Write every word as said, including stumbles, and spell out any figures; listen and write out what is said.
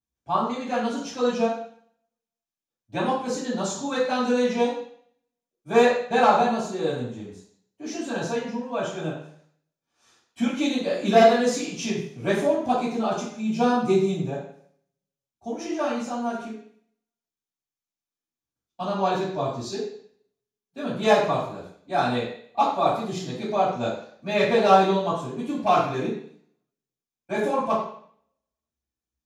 pandemiden nasıl çıkılacak, demokrasinin nasıl kuvvetlendirileceği ve beraber nasıl ilerleyeceğiz. Düşünsene Sayın Cumhurbaşkanı, Türkiye'nin ilerlemesi için reform paketini açıklayacağım dediğinde konuşacağı insanlar kim? Ana muhalefet partisi, değil mi? Diğer partiler. Yani AK Parti dışındaki partiler, M H P dahil olmak üzere bütün partilerin reform